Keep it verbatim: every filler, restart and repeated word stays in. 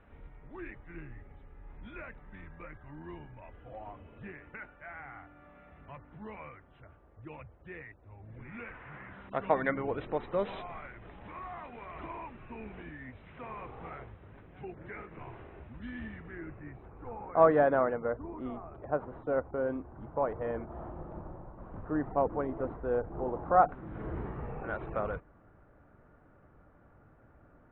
Weaklings! Let me make room for death. Approach your death. I can't remember what this boss does. Come to me, serpent. Together, we will destroy. Oh yeah, now I remember. He has the serpent. You fight him. Group up when he does the all the crap, and that's about it.